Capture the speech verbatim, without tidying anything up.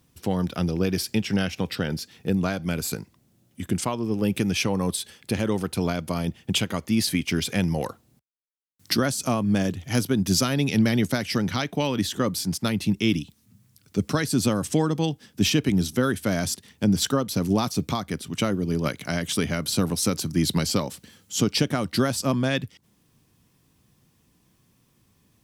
informed on the latest international trends in lab medicine. You can follow the link in the show notes to head over to LabVine and check out these features and more. Dress-A-Med has been designing and manufacturing high-quality scrubs since nineteen eighty. The prices are affordable, the shipping is very fast, and the scrubs have lots of pockets, which I really like. I actually have several sets of these myself. So check out Dress-A-Med